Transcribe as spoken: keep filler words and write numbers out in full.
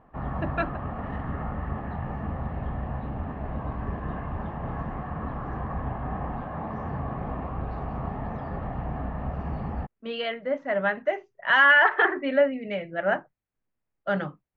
Miguel de Cervantes. Ah, sí lo adiviné, ¿verdad? ¿O no?